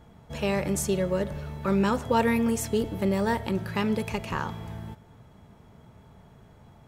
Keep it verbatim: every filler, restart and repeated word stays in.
pear and cedarwood, or mouth-wateringly sweet vanilla and creme de cacao.